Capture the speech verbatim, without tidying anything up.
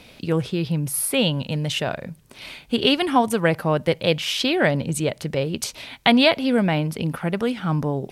You'll hear him sing in the show. He even holds a record that Ed Sheeran is yet to beat, and yet he remains incredibly humble